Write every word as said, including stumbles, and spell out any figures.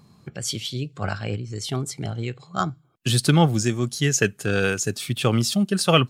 le Pacifique pour la réalisation de ces merveilleux programmes. Justement, vous évoquiez cette, euh, cette future mission. Quel sera le